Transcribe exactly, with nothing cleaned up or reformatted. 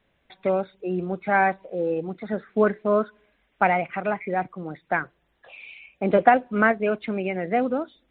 gastos y muchas, eh, muchos esfuerzos para dejar la ciudad como está. En total, más de ocho millones de euros